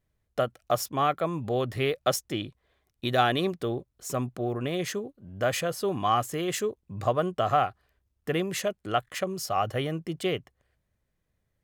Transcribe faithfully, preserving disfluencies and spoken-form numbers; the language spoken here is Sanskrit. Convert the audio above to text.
तत् अस्माकं बोधे अस्ति इदानीं तु सम्पूर्णेषु दशसु मासेषु भवन्तः त्रिंशत् लक्षं साधयन्ति चेत्